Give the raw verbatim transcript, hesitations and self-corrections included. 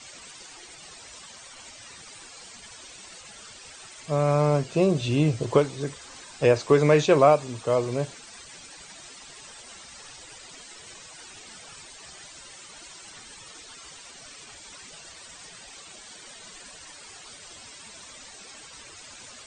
Ah, entendi. O co- É as coisas mais geladas, no caso, né?